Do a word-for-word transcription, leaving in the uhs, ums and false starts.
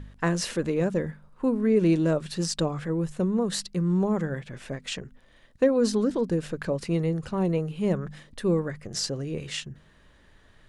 As for the other, who really loved his daughter with the most immoderate affection, there was little difficulty in inclining him to a reconciliation.